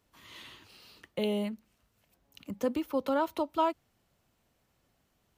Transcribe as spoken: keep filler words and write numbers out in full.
E, tabii fotoğraf toplar